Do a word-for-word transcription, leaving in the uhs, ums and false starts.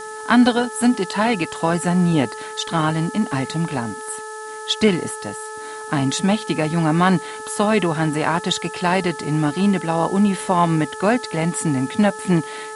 Andere sind detailgetreu saniert, strahlen in altem Glanz. Still ist es. Ein schmächtiger junger Mann, pseudo-hanseatisch gekleidet in marineblauer Uniform mit goldglänzenden Knöpfen,